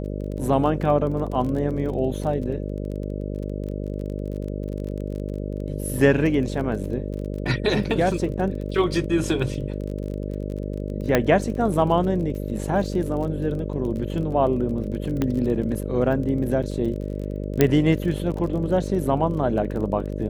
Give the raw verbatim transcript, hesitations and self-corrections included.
zaman kavramını anlayamıyor olsaydı hiç zerre gelişemezdi. Çünkü gerçekten çok ciddi söyledin. Ya gerçekten zamana endeksliyiz. Her şey zaman üzerine kurulu. Bütün varlığımız, bütün bilgilerimiz, öğrendiğimiz her şey, medeniyeti üstüne kurduğumuz her şey zamanla alakalı baktığımızda.